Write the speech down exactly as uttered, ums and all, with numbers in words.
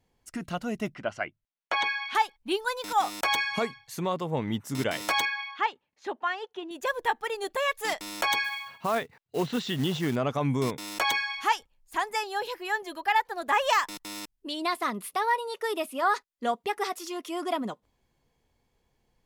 つく例えてください。はい、リンゴにこ。はい、スマートフォンみっつぐらい。はい、ショパン一斤にジャムたっぷり塗ったやつ。はい、お寿司にじゅうななかんぶん。はい、さんぜんよんひゃくよんじゅうごカラットのダイヤ。皆さん伝わりにくいですよ。ろっぴゃくはちじゅうきゅうグラムの